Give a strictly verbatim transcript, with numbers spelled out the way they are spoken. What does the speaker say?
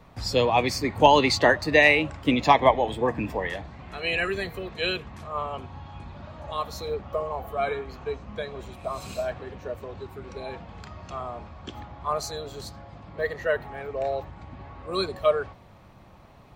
So obviously quality start today. Can you talk about what was working for you? I mean, everything felt good. Um, obviously throwing on Friday, the big thing was just bouncing back, making sure I felt good for today. Um, honestly, it was just making sure I commanded all, really the cutter.